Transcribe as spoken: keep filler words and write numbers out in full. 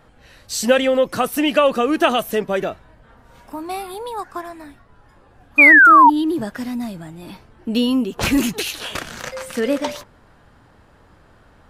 シナリオの霞ヶ丘詩羽先輩だ。ごめん、意味わからない。本当に意味わからないわね、倫理君。それが